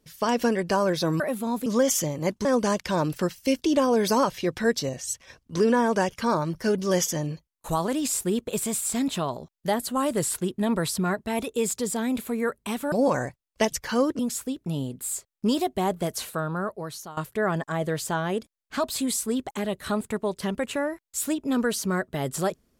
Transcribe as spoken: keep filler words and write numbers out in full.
five hundred dollars or more evolving. Listen at Blue Nile dot com for fifty dollars off your purchase. Blue Nile dot com, code LISTEN. Quality sleep is essential. That's why the Sleep Number Smart Bed is designed for your ever more. That's code sleep needs. Need a bed that's firmer or softer on either side? Helps you sleep at a comfortable temperature? Sleep Number Smart Beds let